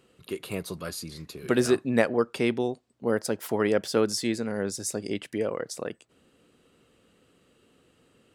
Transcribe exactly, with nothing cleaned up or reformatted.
get canceled by season two. But is know? it network cable where it's like forty episodes a season, or is this like H B O where it's like